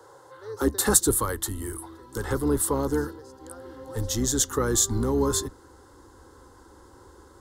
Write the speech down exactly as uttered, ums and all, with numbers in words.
I testify to you that Heavenly Father and Jesus Christ know us